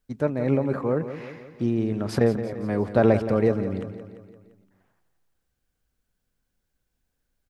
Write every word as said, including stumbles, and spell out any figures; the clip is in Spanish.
Quitoné es lo mejor y no sé, me, me gusta la historia también.